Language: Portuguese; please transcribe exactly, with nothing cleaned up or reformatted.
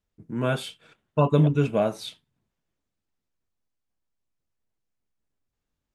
mas falta muitas bases.